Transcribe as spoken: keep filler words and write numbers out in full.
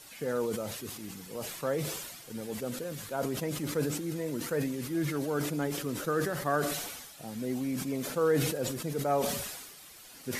share with us this evening. Let's pray, and then we'll jump in. God, we thank you for this evening. We pray that you'd use your word tonight to encourage our hearts. Uh, may we be encouraged as we think about the